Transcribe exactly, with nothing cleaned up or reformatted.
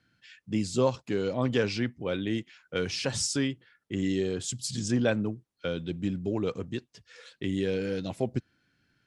des orques euh, engagés pour aller euh, chasser et euh, subtiliser l'anneau euh, de Bilbo le Hobbit. Et euh, dans le fond,